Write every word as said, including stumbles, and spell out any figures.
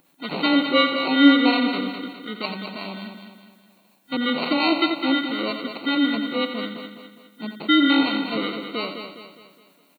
I can't give any lenses, began Ken. When the sheriff entered the tenement building, and two men hurried forth.